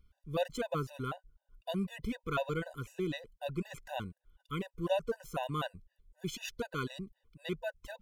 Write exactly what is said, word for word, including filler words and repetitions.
वरच्या बाजूला अंगठी प्रावरण असलेले अग्निस्थान आणि पुरातन सामान विशिष्टकालीन नेपथ्य